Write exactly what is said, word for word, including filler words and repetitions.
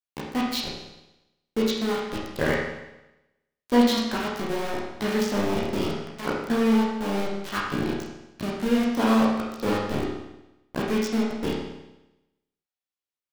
affection, which cannot be stirred. So I just got to will ever so lightly, without knowing full happiness, and through a thought of nothing, of eternity.